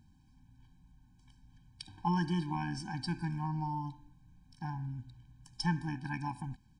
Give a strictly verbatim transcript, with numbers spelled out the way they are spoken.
all I did was I took a normal um, template that I got from